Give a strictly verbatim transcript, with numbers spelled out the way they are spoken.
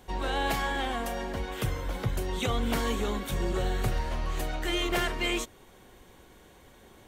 Yonma yon tular